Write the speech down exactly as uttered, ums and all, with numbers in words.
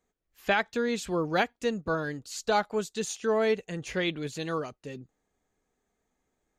Factories were wrecked and burned, stock was destroyed, and trade was interrupted.